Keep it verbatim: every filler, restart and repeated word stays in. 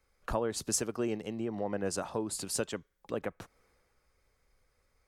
color, specifically an Indian woman as a host of such a like a